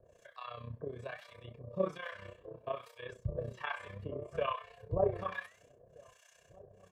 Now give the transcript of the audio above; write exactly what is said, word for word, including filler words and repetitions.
um, who is actually the composer of this fantastic piece. So, like, comment,